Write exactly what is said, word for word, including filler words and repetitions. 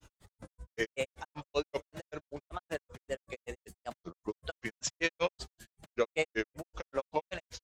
eh, han podido aprender mucho más de lo, de lo que te decíamos los productos financieros, lo que buscan los jóvenes